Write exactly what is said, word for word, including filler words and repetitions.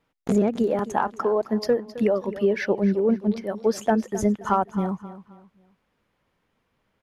Sehr geehrte Abgeordnete, die Europäische Union und Russland sind Partner.